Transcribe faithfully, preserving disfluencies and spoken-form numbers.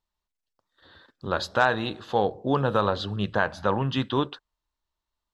L'estadi fou una de les unitats de longitud